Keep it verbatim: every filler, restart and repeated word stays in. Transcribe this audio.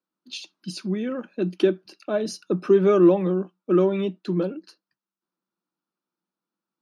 This weir had kept ice upriver longer, allowing it to melt.